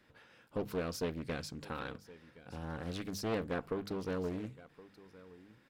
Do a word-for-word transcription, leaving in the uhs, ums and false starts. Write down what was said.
Hopefully I'll save you guys some time. Uh, as you can see, I've got Pro Tools L E.